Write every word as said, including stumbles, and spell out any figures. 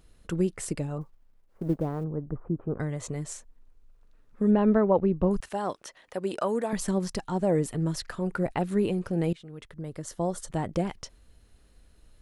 Weeks ago, he began with beseeching earnestness. Remember what we both felt, that we owed ourselves to others and must conquer every inclination which could make us false to that debt.